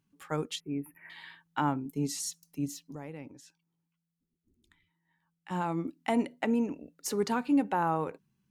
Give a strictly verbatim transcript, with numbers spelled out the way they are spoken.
approach these um, these these writings. Um, and I mean, so we're talking about